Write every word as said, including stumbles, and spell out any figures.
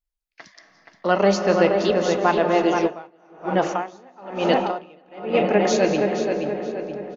La resta d'equips van haver de jugar una fase eliminatòria prèvia per accedir.